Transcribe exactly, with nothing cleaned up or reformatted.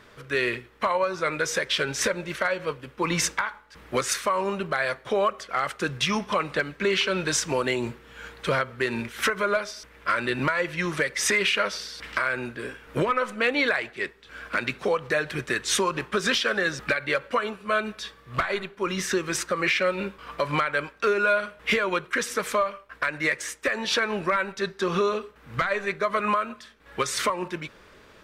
The powers under Section seventy-five of the Police Act was found by a court after due contemplation this morning to have been frivolous and, in my view, vexatious, and one of many like it, and the court dealt with it. So the position is that the appointment by the Police Service Commission of Madam Erla Harewood Christopher and the extension granted to her by the government was found to be